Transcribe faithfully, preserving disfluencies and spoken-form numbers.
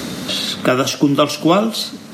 cadascun dels quals